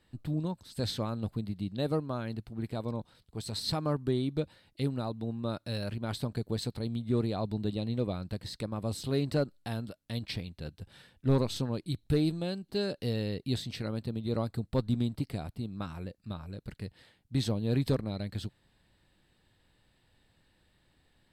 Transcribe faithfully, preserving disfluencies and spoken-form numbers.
ventuno, stesso anno quindi di Nevermind, pubblicavano questa Summer Babe e un album eh, rimasto anche questo tra i migliori album degli anni novanta, che si chiamava Slanted and Enchanted. Loro sono i Pavement, eh, io sinceramente me li ero anche un po' dimenticati, male, male, perché bisogna ritornare anche su